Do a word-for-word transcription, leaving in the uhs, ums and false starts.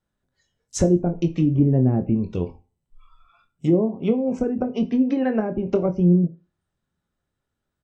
salitang itigil na natin to. Yung, yung salitang itigil na natin to kasi